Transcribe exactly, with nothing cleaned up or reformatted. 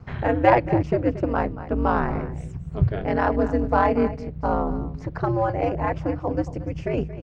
And that contributed to my demise. Okay. And I was invited um, to come on a actually holistic retreat